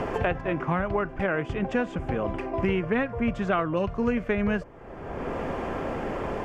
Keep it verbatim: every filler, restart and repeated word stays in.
at Incarnate Word Parish in Chesterfield. The event features our locally famous